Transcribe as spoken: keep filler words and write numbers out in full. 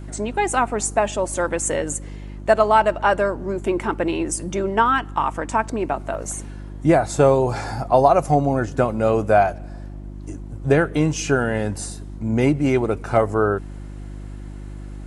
And you guys offer special services that a lot of other roofing companies do not offer. Talk to me about those. Yeah, so a lot of homeowners don't know that their insurance may be able to cover